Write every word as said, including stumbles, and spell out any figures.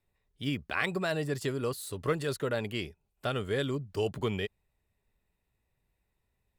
ఈ bank manager చెవిలో శుభ్రం చేసుకోడానికి తన వేలు దోపుకుంది.